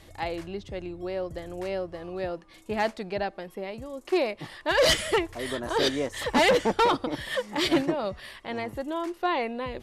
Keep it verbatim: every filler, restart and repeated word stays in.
I literally wailed and wailed and wailed. He had to get up and say, are you okay? Are you going to say yes? I know. I know. And mm. I said, no, I'm fine. I,